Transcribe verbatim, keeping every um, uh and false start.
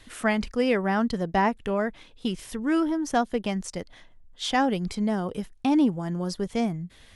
Frantically around to the back door, he threw himself against it, shouting to know if anyone was within.